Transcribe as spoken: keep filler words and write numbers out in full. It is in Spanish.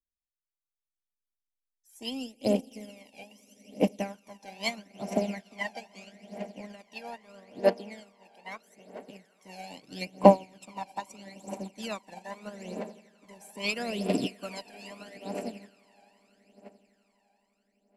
Sí, este, es- está bastante bien. O sea, imagínate que un nativo lo, lo tiene desde que nace, este, y es como mucho más fácil en ese sentido aprenderlo de, de cero y, y con otro idioma de base.